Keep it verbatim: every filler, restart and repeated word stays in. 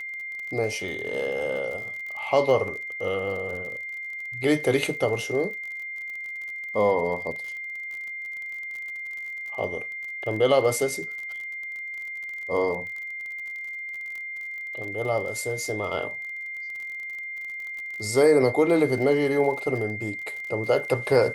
ماشي. آه، حضر آه، الجيل التاريخي بتاع برشلونة. اه اه حاضر. حضر. كان بيلعب أساسي. اه. كان بيلعب أساسي معاهم. ازاي؟ ده أنا كل اللي في دماغي ليهم أكتر من بيك. أنت متأكد؟ طب ك-